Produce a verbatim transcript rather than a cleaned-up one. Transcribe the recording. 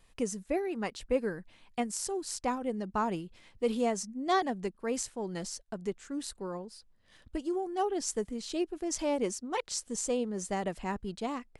is very much bigger and so stout in the body that he has none of the gracefulness of the true squirrels, but you will notice that the shape of his head is much the same as that of Happy Jack.